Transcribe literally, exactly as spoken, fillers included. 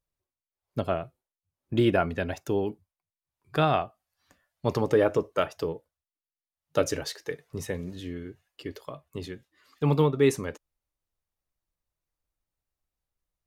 なんかリーダーみたいな人がもともと雇った人たちらしくて、にせんじゅうきゅうとかにじゅうでもともとベースもやって